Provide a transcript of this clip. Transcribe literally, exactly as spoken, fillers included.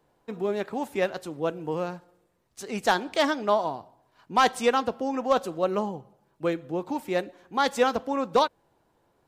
bùa nhà khu phiền ở chỗ quân bùa chỉ chẳng cái hàng nọ mai chia năm tập buông nó bùa chỗ quân lô bùa bùa khu phiền mai chia năm tập buông nó đốt